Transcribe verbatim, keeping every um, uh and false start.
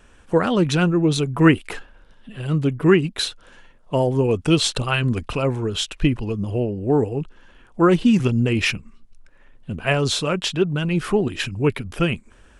For Alexander was a Greek, and the Greeks, although at this time the cleverest people in the whole world, were a heathen nation, and as such did many foolish and wicked things.